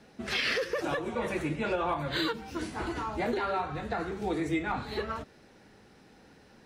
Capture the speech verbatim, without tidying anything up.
Cuối cùng sẽ xịn cho lơ không? Dám chào không? Dám chào với cô sẽ xịn không?